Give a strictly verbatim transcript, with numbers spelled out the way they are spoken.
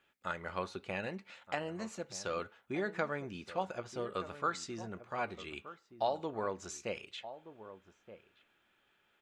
I'm your host, Lucannon, and in this episode, we are covering the twelfth episode of the first season of Prodigy, All the World's a Stage.